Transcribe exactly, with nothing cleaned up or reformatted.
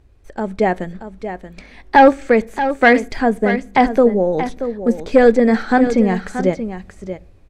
of Devon. Of Devon. Elfrith's first husband, Ethelwold, was killed in a hunting accident.